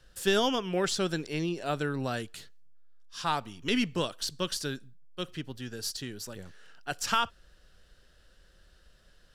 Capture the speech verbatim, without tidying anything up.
Film more so than any other like hobby. Maybe books. Books to book people do this too. It's like yeah. a top